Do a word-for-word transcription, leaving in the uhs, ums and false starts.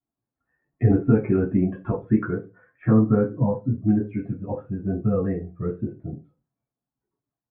In a circular deemed top secret, Schellenberg asked administrative offices in Berlin for assistance.